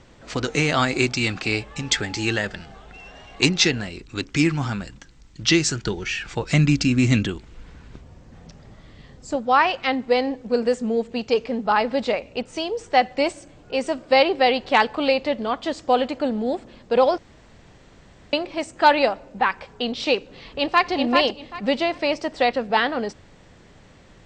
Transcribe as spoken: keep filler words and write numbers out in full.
for the A I A D M K in twenty eleven. In Chennai with Peer Mohammed, J. Santosh for N D T V Hindu. So why and when will this move be taken by Vijay? It seems that this is a very, very calculated, not just political move, but also bring his career back in shape. In fact, in, in May, fact, in fact, Vijay faced a threat of ban on his